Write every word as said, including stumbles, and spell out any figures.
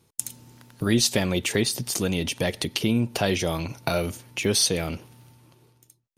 Ri's family traced its lineage back to King Taizong of Joseon.